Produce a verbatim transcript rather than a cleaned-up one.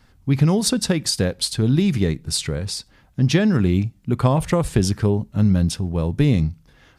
We can also take steps to alleviate the stress and generally look after our physical and mental well-being,